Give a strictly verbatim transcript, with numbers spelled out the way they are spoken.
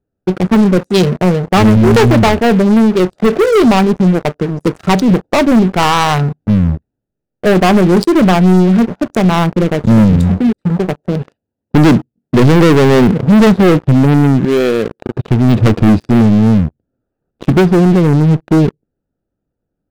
그러니까 하는 거지. 어, 나는 음. 혼자서 나가 먹는 게 되게 많이 된 것 같아. 이제 자주 먹다 보니까, 음. 어, 나는 외식을 많이 하, 했잖아. 그래가지고 음. 적응이 된 것 같아. 근데 내 생각에는 혼자서 밥 먹는 게 적응이 잘 돼 있으면 집에서 혼자 먹는 것도